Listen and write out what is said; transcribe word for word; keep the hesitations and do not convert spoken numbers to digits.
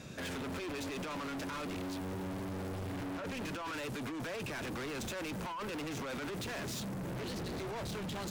for the previously dominant Audis. Hoping to dominate the Group A category is Tony Pond in his Rover Vitesse. Realistically, what sort of chance